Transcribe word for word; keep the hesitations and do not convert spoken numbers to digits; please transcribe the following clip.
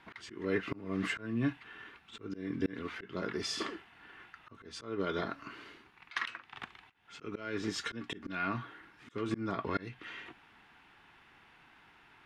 away from what I'm showing you, so then, then it'll fit like this. Okay, sorry about that. So guys, it's connected now. It goes in that way.